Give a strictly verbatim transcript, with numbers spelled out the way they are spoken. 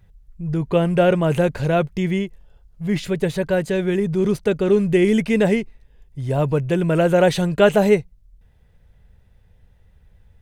दुकानदार माझा खराब टीव्ही विश्वचषकाच्या वेळी दुरुस्त करून देईल की नाही याबद्दल मला जरा शंकाच आहे.